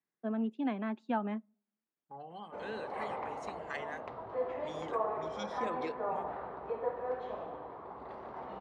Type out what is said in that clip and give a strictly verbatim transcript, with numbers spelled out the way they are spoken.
เออ มันมีที่ไหนน่าเที่ยวไหม? อ๋อ เออ ถ้าอยากไปเซี่ยงไฮ้นะ มี ล มีที่เที่ยวเยอะมาก